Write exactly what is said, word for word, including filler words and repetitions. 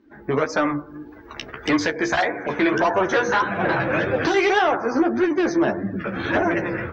You got some insecticide for killing cockroaches? Take it out. Let's not drink this, man.